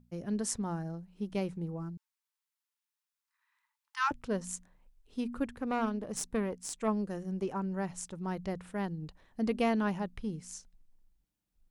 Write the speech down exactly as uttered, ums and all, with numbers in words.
and a smile, he gave me one. Doubtless he could command a spirit stronger than the unrest of my dead friend, and again I had peace.